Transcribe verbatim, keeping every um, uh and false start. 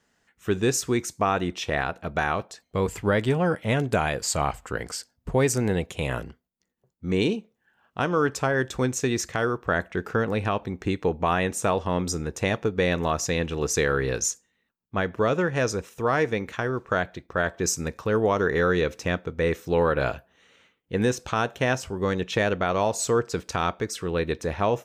For this week's body chat about both regular and diet soft drinks, poison in a can. Me? I'm a retired Twin Cities chiropractor currently helping people buy and sell homes in the Tampa Bay and Los Angeles areas. My brother has a thriving chiropractic practice in the Clearwater area of Tampa Bay, Florida. In this podcast, we're going to chat about all sorts of topics related to health,